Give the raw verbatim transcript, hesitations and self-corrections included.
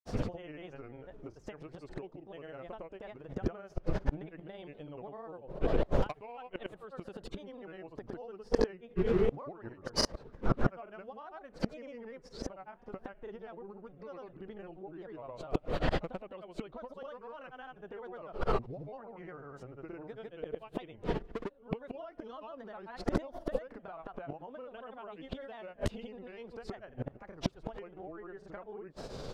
The San Francisco complaint area. I thought they had the dumbest name in the world. I thought at first the team name was the Golden State Warriors. I thought, now why did the team name so after the fact that, yeah, we're, we're gonna be a worry about stuff. I thought that was really cool. So later on, I found out that they were the Warriors and that they were good at fighting. Reflecting on that, I still think about that moment whenever I hear that team name said. I could just play the Warriors a couple weeks.